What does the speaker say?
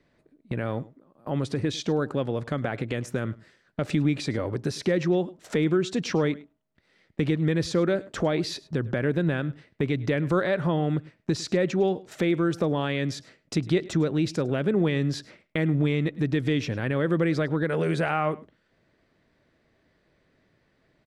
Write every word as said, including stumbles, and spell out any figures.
you know, almost a historic level of comeback against them a few weeks ago. But the schedule favors Detroit. They get Minnesota twice. They're better than them. They get Denver at home. The schedule favors the Lions to get to at least eleven wins and win the division. I know everybody's like, we're going to lose out.